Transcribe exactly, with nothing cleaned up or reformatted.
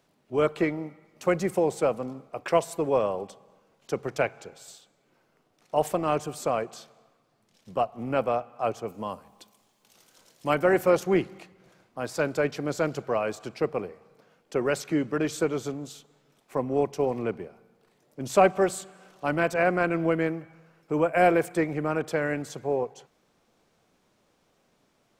working twenty-four seven across the world to protect us, often out of sight, but never out of mind. My very first week, I sent H M S Enterprise to Tripoli to rescue British citizens from war-torn Libya. In Cyprus, I met airmen and women who were airlifting humanitarian support